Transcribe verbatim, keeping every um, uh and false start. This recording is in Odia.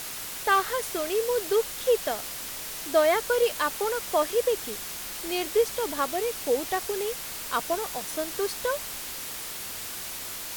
ତାହା ଶୁଣି ମୁଁ ଦୁଃଖିତ। ଦୟାକରି ଆପଣ କହିବେ କି ନିର୍ଦ୍ଦିଷ୍ଟ ଭାବରେ କୋଉଟାକୁ ନେଇ ଆପଣ ଅସନ୍ତୁଷ୍ଟ?